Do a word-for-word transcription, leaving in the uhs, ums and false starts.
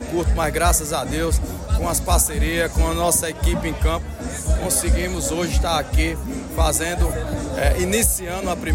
curto, mas graças a Deus, com as parcerias, com a nossa equipe em campo, conseguimos hoje estar aqui fazendo, é, iniciando a primeira